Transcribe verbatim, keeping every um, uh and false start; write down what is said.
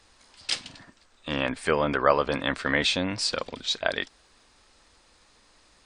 and fill in the relevant information. So we'll just add a